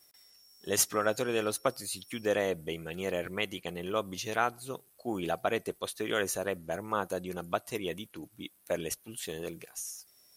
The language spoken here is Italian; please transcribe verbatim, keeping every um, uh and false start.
L'esploratore dello spazio si chiuderebbe in maniera ermetica nell'obice razzo, cui la parete posteriore sarebbe armata di una batteria di tubi per l'espulsione del gas.